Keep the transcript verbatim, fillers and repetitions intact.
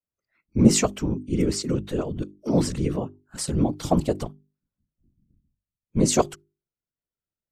Mais surtout, il est aussi l'auteur de onze livres à seulement trente-quatre ans. Mais surtout,